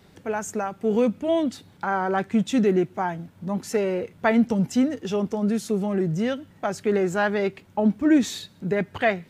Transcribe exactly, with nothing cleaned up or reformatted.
place-là pour répondre à la culture de l'épargne. Donc, c'est pas une tontine, j'ai entendu souvent le dire, parce que les A V E C, en plus des prêts